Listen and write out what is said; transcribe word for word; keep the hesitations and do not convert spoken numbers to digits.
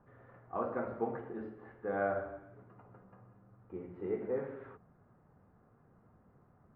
Ausgangspunkt ist der G C F